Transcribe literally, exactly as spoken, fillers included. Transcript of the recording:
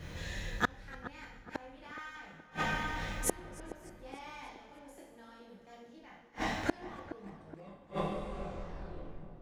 เอาคันเนี่ยไปไม่ได้ซึ่งรู้สึกแย่แล้วก็รู้สึกน้อยเหมือนกันที่แบบเพื่อนเรา